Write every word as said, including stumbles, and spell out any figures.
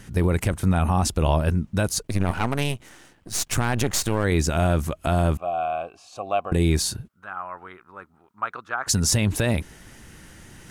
they would have kept him in that hospital. And that's, you know, how many tragic stories of of uh, celebrities now are we, like Michael Jackson, the same thing.